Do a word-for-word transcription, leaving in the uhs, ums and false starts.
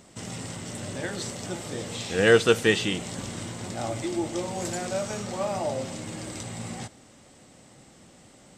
There's the fish. There's the fishy. Now he will go in that oven well.